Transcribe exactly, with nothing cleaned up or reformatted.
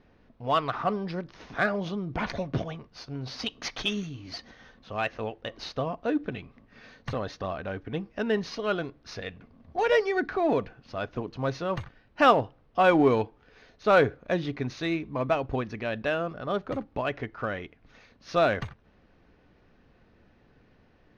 one hundred thousand battle points and six keys. So I thought, let's start opening. So I started opening, and then Silent said, why don't you record? So I thought to myself, hell, I will. So, as you can see, my battle points are going down, and I've got a biker crate. So,